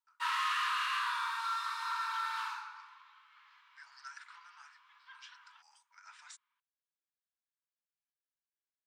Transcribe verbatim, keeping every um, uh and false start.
Mais on arrive quand même à aller manger dehors, quoi, la face.